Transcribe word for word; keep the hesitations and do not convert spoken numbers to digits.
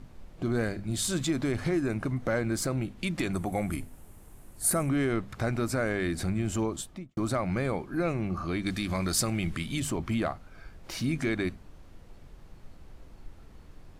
对不对？你世界对黑人跟白人的生命一点都不公平。上个月谭德赛曾经说，地球上没有任何一个地方的生命比伊索比亚提给了